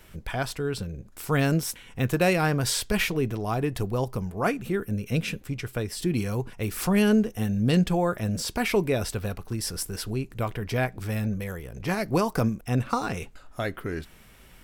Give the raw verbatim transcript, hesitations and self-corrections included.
and pastors and friends, and today I am especially delighted to welcome right here in the Ancient Future Faith studio a friend and mentor and special guest of Epiclesis this week, Doctor Jack Van Marion. Jack, welcome and hi. Hi, Chris.